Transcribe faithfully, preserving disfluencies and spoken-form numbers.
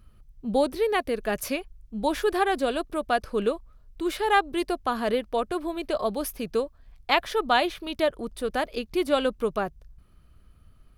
বদ্রীনাথের কাছে বসুধারা জলপ্রপাত হল তুষারাবৃত পাহাড়ের পটভূমিতে অবস্থিত একশো বাইশ মিটার উচ্চতার একটি জলপ্রপাত।